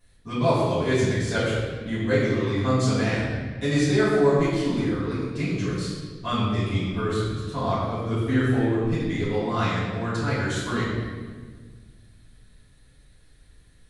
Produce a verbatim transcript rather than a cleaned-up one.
The buffalo is an exception. He regularly hunts a man and is therefore peculiarly dangerous. Unthinking persons talk of the fearful rapidity of a lion or tiger spring.